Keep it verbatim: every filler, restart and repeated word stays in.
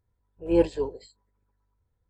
weer zo is.